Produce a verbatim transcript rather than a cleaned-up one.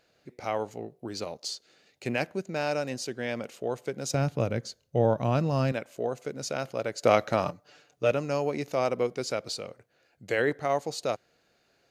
powerful results. Connect with Matt on Instagram at four fitness athletics or online at four fitness athletics dot com. Let him know what you thought about this episode. Very powerful stuff.